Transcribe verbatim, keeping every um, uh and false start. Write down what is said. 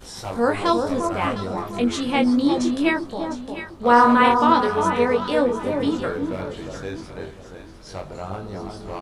Her health was bad, and she had me to care for, while my father was very ill with a fever.